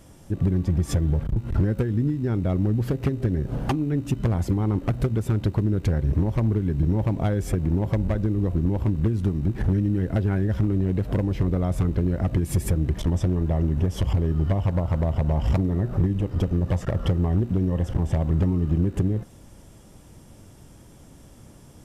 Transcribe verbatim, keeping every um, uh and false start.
ñëpp dinañ ci gis seen bopp mais tey li ñuy ñaan daal mooy bu fekkente ne am nañ ci place maanaam acteur de santé communautaire yi moo xam relais bi moo xam A S C bi moo xam bàjjenu gox bi moo xam D S D O M bi ñooñu ñooy agent yi nga xam ne ñooy def promotion de la santé ñooy appuyer système bi sama sañoon daal ñu gëstu xale yi bu baax a baax a baax a baax xam na nag luy jot jot na parce que actuellement ñëpp dañoo responsable jamono ji métti